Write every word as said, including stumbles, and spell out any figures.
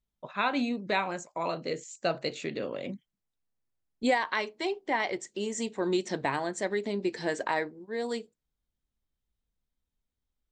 how do you balance all of this stuff that you're doing? Yeah, I think that it's easy for me to balance everything because I really